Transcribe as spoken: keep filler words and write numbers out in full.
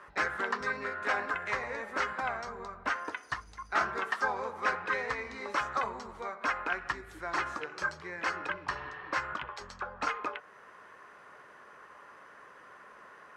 Every minute and every hour, and before the day is over, I give thanks again.